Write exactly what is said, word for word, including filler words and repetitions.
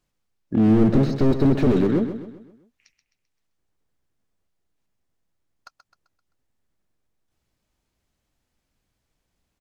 ¿Y entonces te gusta mucho la lluvia?